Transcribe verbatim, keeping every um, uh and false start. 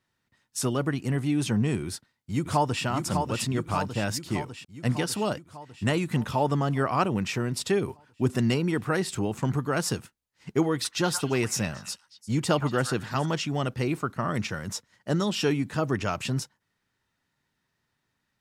Celebrity interviews or news, you call the shots on what's in your podcast queue. And guess what? Now you can call them on your auto insurance too with the Name Your Price tool from Progressive. It works just the way it sounds. You tell Progressive how much you want to pay for car insurance, and they'll show you coverage options